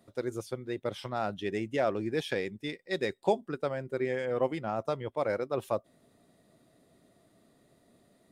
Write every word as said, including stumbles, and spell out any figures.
caratterizzazione dei personaggi e dei dialoghi decenti, ed è completamente ri- rovinata a mio parere dal fatto